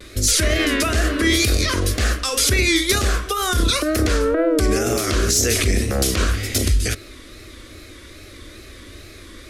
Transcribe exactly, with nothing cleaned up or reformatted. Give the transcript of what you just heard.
Saved by me, I'll be your fun. You know, I was thinking.